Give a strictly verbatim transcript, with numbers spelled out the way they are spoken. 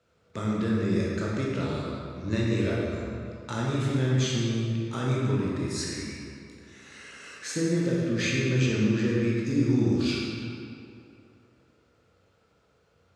Pandemie kapitál není radna ani finanční, ani politický. Stejně tak tušíme, že může být i hůř.